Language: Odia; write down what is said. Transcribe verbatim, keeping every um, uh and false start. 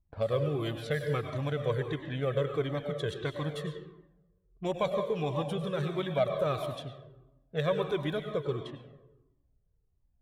ଧର ମୁଁ ୱେବସାଇଟ୍ ମାଧ୍ୟମରେ ବହିଟି ପ୍ରି ଅର୍ଡର କରିବାକୁ ଚେଷ୍ଟା କରୁଛି, ମୋ ପାଖକୁ ମହଜୁଦ ନାହିଁ ବୋଲି ବାର୍ତ୍ତା ଆସୁଛି। ଏହା ମୋତେ ବିରକ୍ତ କରୁଛି।